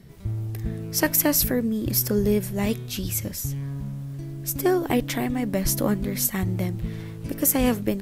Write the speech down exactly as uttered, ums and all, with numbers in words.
Success for me is to live like Jesus. Still, I try my best to understand them because I have been